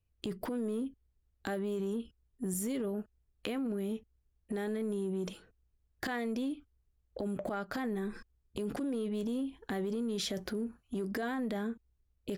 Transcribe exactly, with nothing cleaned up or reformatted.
ikumi, abiri, ziro, emwe, naana n'ibiri. Kandi omu kwakana enkumi ibiri abiri n'ishatu Uganda